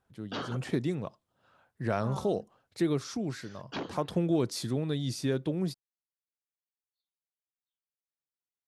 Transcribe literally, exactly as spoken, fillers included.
就已经确定了，然后这个术士呢，他通过其中的一些东西。